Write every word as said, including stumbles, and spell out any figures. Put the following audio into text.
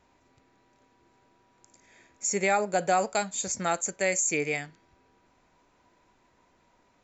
сериал гадалка шестнадцатая серия